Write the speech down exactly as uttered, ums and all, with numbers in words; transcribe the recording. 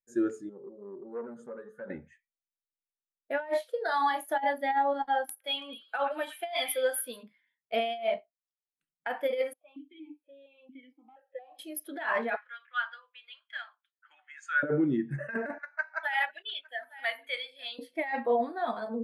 assim, ou é uma história diferente? Eu acho que não, a história delas tem algumas diferenças, assim. É, a Teresa sempre se interessou bastante em estudar, já por outro lado a Ruby nem tanto. A Ruby só era bonita. Só era bonita, mas inteligente, que é bom, não. Ela não